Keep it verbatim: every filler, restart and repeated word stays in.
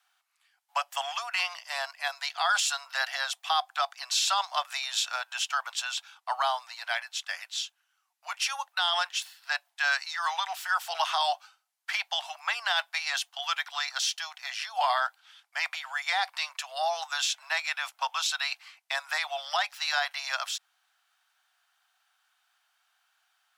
But the looting and, and the arson that has popped up in some of these uh, disturbances around the United States, would you acknowledge that uh, you're a little fearful of how people who may not be as politically astute as you are may be reacting to all this negative publicity, and they will like the idea of